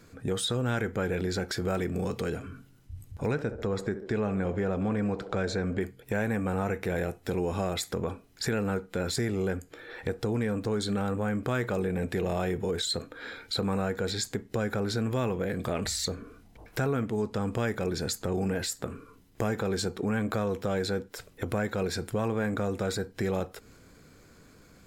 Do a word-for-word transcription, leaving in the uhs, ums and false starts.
jossa on ääripäiden lisäksi välimuotoja. Oletettavasti tilanne on vielä monimutkaisempi ja enemmän arkeajattelua haastava. Sillä näyttää sille, että uni on toisinaan vain paikallinen tila aivoissa, samanaikaisesti paikallisen valveen kanssa. Tällöin puhutaan paikallisesta unesta. Paikalliset unen kaltaiset ja paikalliset valveen kaltaiset tilat